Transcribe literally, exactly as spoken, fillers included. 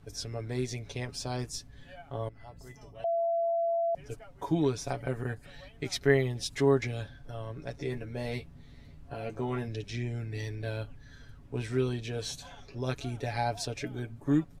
with some amazing campsites. Um, how great the weather. The coolest I've ever experienced Georgia um, at the end of May, uh, going into June, and uh, was really just lucky to have such a good group.